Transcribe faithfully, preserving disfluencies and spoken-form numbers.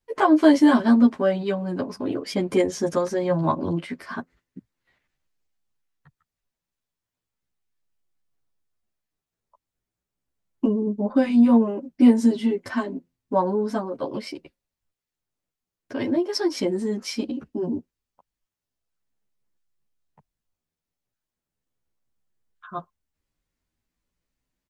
大部分现在好像都不会用那种什么有线电视，都是用网络去看。嗯，我会用电视去看网络上的东西。对，那应该算显示器。嗯，好。